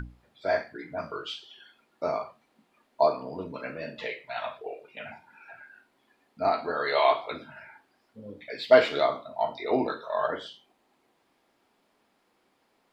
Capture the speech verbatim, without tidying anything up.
factory numbers uh, on an aluminum intake manifold, you know. Not very often, especially on, on the older cars.